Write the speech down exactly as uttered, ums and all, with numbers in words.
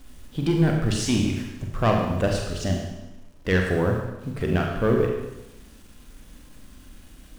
He did not perceive the problem thus presented. Therefore, he could not probe it.